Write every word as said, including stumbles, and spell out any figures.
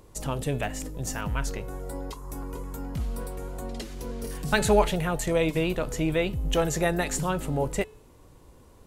It's time to invest in sound masking. Thanks for watching how to A V dot T V. Join us again next time for more tips.